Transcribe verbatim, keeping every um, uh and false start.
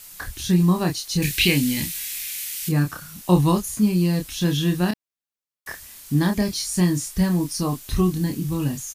przyjmować cierpienie, jak owocnie je przeżywać, jak nadać sens temu, co trudne i bolesne.